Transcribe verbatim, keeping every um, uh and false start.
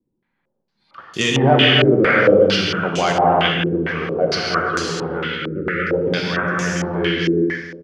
Yeah, you have a wide range of hypertension, looking at